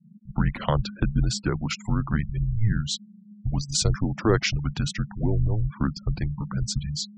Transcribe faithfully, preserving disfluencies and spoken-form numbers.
Greek hunt had been established for a great many years, and was the central attraction of a district well known for its hunting propensities.